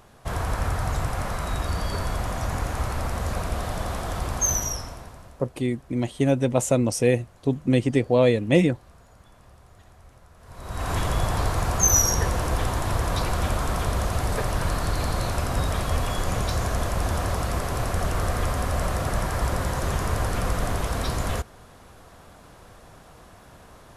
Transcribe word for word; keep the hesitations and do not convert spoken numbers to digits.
Porque imagínate pasar, no sé, tú me dijiste que jugabas ahí al medio.